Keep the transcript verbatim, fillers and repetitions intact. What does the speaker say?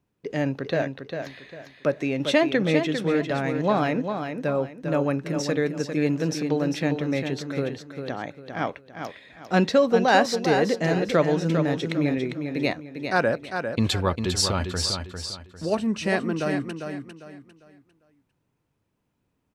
and protect. And protect. But the Enchanter but the Mages Enchanter were a dying line, line, though no one considered that the invincible Enchanter Mages could die out. out. Until the Until last the did, did, and the troubles and the in the magic community, community began. began. Adept, Adept. Interrupted, Interrupted Cypress. Cypress. What enchantment are you...